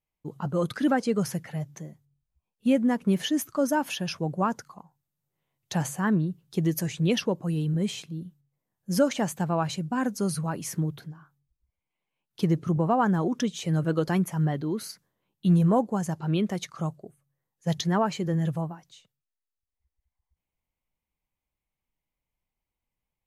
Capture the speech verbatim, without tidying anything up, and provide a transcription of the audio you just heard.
aby odkrywać jego sekrety. Jednak nie wszystko zawsze szło gładko. Czasami, kiedy coś nie szło po jej myśli, Zosia stawała się bardzo zła i smutna. Kiedy próbowała nauczyć się nowego tańca meduz i nie mogła zapamiętać kroków, zaczynała się denerwować.